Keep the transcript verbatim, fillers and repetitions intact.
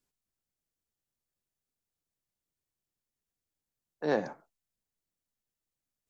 É,